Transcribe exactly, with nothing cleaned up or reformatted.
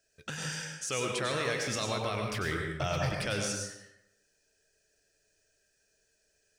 So, so Charlie X is on my bottom three uh, because